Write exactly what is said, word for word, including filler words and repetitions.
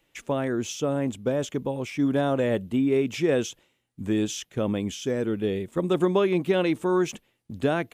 Fires Signs basketball shootout at D H S this coming Saturday. From the Vermilion County First dot